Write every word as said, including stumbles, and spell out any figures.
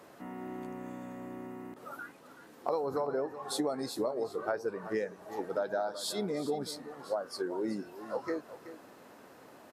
Hello， 我是王刘，希望你喜欢我所拍摄的影片，祝福大家新年恭喜，万事如意。OK。